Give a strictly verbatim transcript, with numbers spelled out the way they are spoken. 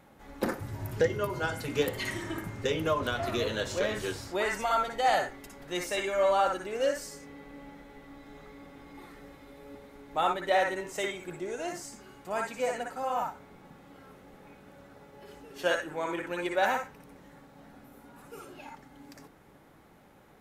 They know not to get. They know not to get in a stranger's. Where's, where's mom and dad? Did they say you're allowed to do this? Mom and dad didn't say you could do this? Why'd you get in the car? Should, you want me to bring you back?